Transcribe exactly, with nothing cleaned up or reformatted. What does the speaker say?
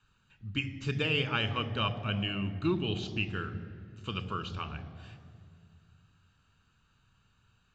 Be, today I hooked up a new Google speaker for the first time.